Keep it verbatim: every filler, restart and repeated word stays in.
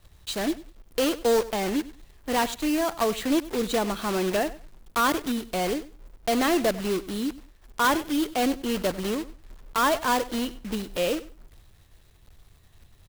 ए O N, राष्ट्रीय औष्णिक ऊर्जा महामंडळ, R E L, N I W E, R E N E W, I R E D A,